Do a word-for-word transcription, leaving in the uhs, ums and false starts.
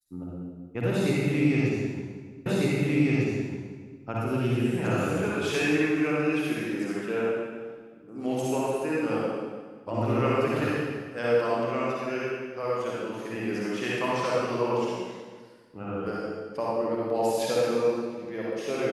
Aslında. Ya da şehri gezip, ya şehri gezip. Haritada geziyorsun ya Yani aslında. evet, şey gibi bir yerde hiçbir yere gezmek ya. Most Wanted değil de Underground. Underground'daki evet Underground'daki daha güzel o filmi gezmek. Şey tam şarkıda da var çünkü. Evet. Böyle tam böyle bas şarkıda gibi yapmışlar ya.